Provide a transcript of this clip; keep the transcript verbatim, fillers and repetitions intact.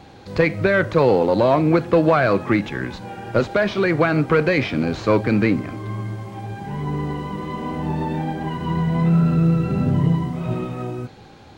take their toll along with the wild creatures, especially when predation is so convenient.